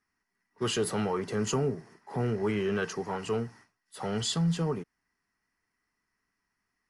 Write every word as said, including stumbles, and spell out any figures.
故事从某一天中午，空无一人的厨房中，从香蕉里